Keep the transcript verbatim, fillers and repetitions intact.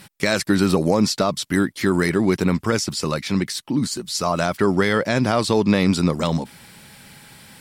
Caskers is a one-stop spirit curator with an impressive selection of exclusive, sought-after, rare, and household names in the realm of